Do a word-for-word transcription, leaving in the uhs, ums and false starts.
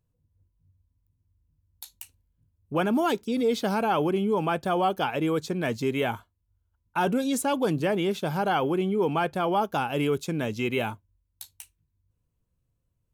Wane mawaƙi ne ya shahara wurin yi wa mata waƙa a arewacin Najeriya? Ado Isa Gwanja ne ya shahara wurin yi wa mata waƙa a arewacin Najeriya.